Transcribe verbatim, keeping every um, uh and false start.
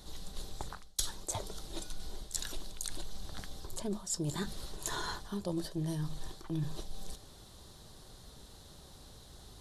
자, 잘 먹었습니다. 아, 너무 좋네요. 음.